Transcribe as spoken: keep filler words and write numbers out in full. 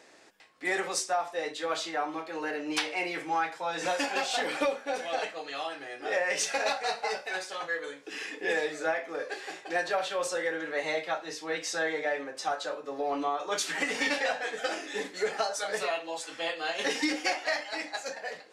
Beautiful stuff there, Joshy. I'm not going to let him near any of my clothes, that's for sure. That's why they call me Iron Man, mate. Yeah, exactly. First time for everything. Yeah, exactly. Now, Josh also got a bit of a haircut this week, so you gave him a touch up with the lawnmower. It looks pretty good. Sometimes I'd lost a bet, mate. Yeah, exactly.